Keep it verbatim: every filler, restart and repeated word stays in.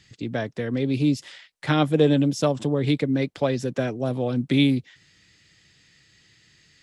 back there. Maybe he's confident in himself to where he can make plays at that level and be